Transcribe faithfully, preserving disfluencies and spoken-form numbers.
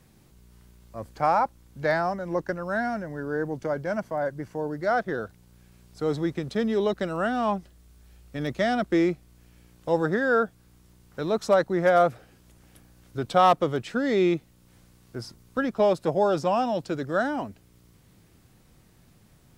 of top, down, and looking around, and we were able to identify it before we got here. So as we continue looking around in the canopy, over here, it looks like we have the top of a tree that's pretty close to horizontal to the ground.